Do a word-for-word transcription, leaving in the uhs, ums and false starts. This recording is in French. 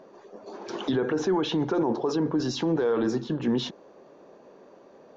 Il a placé Washington en troisième position derrière les équipes du Michigan.